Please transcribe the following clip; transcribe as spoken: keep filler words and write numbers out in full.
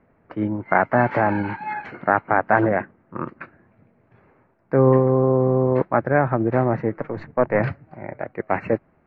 dinding patah dan rabatan ya. hmm. Itu material alhamdulillah masih terus support ya. eh, tadi pasir